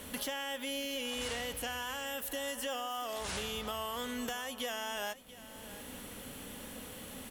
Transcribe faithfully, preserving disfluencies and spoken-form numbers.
کویر تفت جا میماند اگر